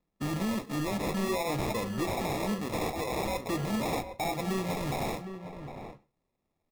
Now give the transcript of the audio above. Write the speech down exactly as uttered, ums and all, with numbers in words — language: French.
Il est une influence décisive sur la tenue harmonieuse.